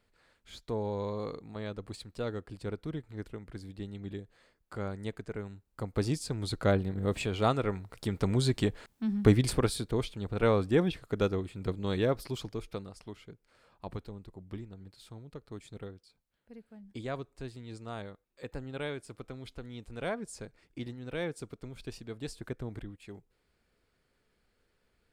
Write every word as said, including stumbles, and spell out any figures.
что моя, допустим, тяга к литературе, к некоторым произведениям или к некоторым композициям музыкальным и вообще жанрам, каким-то музыке mm-hmm. появились просто из-за того, что мне понравилась девочка когда-то очень давно, и я слушал то, что она слушает. А потом он такой, блин, а мне это самому так-то очень нравится. Прикольно. И я вот, кстати, не знаю, это мне нравится, потому что мне это нравится, или мне нравится, потому что я себя в детстве к этому приучил.